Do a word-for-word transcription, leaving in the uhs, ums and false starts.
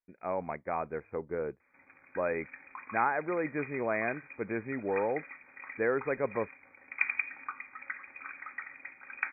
oh my god, they're so good. Like, not really Disneyland, but Disney World. There's like a buffet.